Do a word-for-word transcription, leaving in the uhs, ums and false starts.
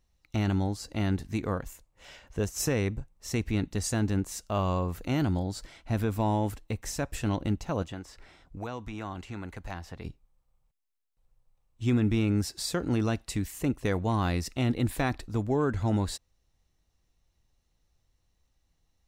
animals, and the earth. The Tseb, sapient descendants of animals, have evolved exceptional intelligence well beyond human capacity. Human beings certainly like to think they're wise, and in fact the word Homo